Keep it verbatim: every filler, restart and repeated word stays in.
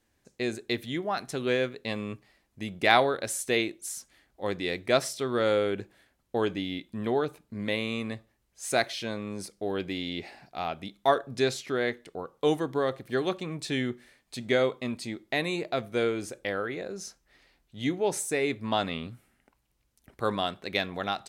is if you want to live in the Gower Estates or the Augusta Road or the North Main sections or the uh, the Art District or Overbrook, if you're looking to to go into any of those areas, you will save money per month. Again, we're not